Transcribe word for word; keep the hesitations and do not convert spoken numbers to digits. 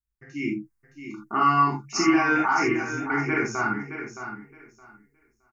aquí, aquí. Um, si la, ay, es muy interesante, interesante.